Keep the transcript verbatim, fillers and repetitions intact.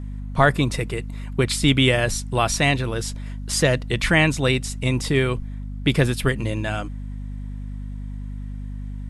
parking ticket, which C B S Los Angeles said it translates into, because it's written in um,